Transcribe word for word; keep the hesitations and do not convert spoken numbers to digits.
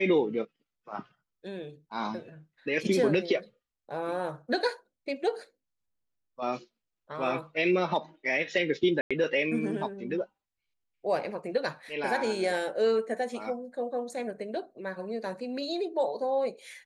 đổi được. Và Ừ. à Ừ. đấy là Thị phim của Đức chị ạ. trường ờ, Đức á, phim Đức. Và và Ờ. em ờ, học cái em xem cái phim đấy đợt em học tiếng Đức ạ. Ủa em học tiếng Đức à? Nên Thật ra thì là ờ, ừ thật ra chị và không không không xem được tiếng Đức mà hầu như toàn phim Mỹ, phim bộ thôi.